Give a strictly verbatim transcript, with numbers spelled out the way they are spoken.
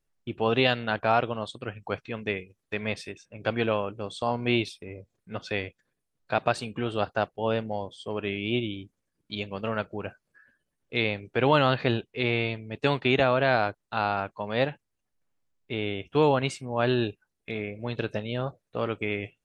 y podrían acabar con nosotros en cuestión de, de meses. En cambio, lo- los zombies, eh, no sé, capaz incluso hasta podemos sobrevivir y, y encontrar una cura. Eh, pero bueno, Ángel, eh, me tengo que ir ahora a, a comer. Eh, estuvo buenísimo, igual, eh, muy entretenido todo lo que